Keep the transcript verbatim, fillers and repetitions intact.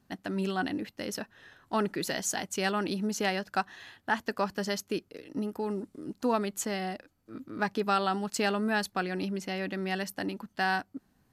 että millainen yhteisö on kyseessä. Että siellä on ihmisiä, jotka lähtökohtaisesti niin kuin tuomitsee väkivallan, mutta siellä on myös paljon ihmisiä, joiden mielestä niin kuin tämä